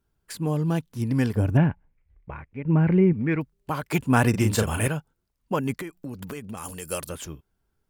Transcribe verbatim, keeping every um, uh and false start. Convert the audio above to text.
मलमा किनमेल गर्दा पाकेटमारले मेरो पाकेट मारिदिन्छ भनेर म निकै उद्वेगमा आउने गर्दछु।